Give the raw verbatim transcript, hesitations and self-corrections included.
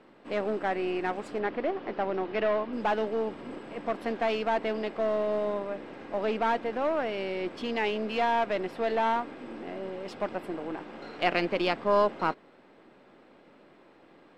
egunkari nagusienak ere, eta bueno, gero badugu portzentai bat euneko hogei bat edo, e, Txina, India, Venezuela e, esportatzen duguna. Errenteriako pap